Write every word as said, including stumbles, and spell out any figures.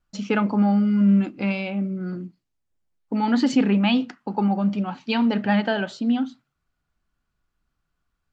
hicieron como un, eh, como no sé si remake o como continuación del Planeta de los Simios.